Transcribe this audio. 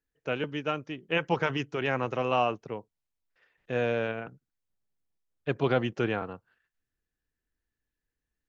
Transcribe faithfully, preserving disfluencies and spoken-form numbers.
Gli abitanti, epoca vittoriana tra l'altro, eh, epoca vittoriana.